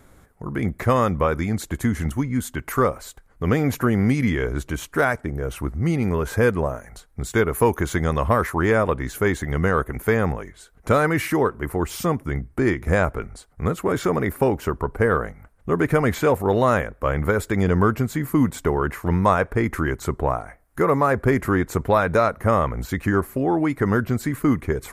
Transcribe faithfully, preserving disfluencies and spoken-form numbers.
We're being conned by the institutions we used to trust. The mainstream media is distracting us with meaningless headlines instead of focusing on the harsh realities facing American families. Time is short before something big happens, and that's why so many folks are preparing. They're becoming self-reliant by investing in emergency food storage from My Patriot Supply. Go to my patriot supply dot com and secure four-week emergency food kits